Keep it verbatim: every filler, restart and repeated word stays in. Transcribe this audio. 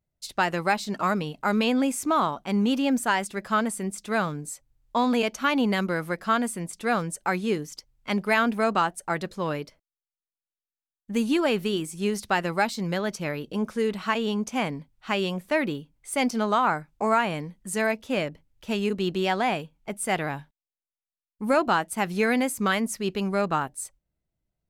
by the Russian army are mainly small and medium-sized reconnaissance drones. Only a tiny number of reconnaissance drones are used, and ground robots are deployed. The U A Vs used by the Russian military include Haiying ten, Haiying thirty, Sentinel-R, Orion, Zura-Kib, K U B B L A, et cetera. Robots have Uranus minesweeping robots.